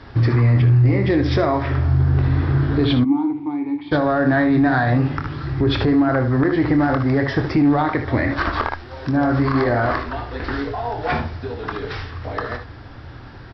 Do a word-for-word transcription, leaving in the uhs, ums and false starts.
to the engine. The engine itself is a modified X L R ninety-nine, which came out of originally came out of the X fifteen rocket plane. Now the uh,